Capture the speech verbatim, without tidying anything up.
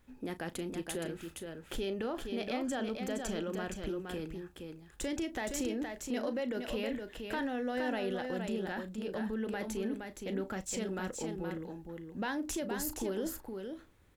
nyaka twenty twelve kendo ne en jalup jatelo mar piny Kenya. twenty thirteen ne obedo ker kanoloyo Raila Odinga gi ombulu matin e duka achiel mar ombulu. Bang' tieko skul